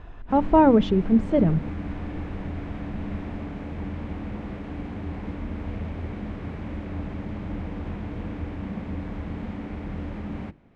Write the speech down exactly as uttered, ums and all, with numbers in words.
How far was she from Sidham?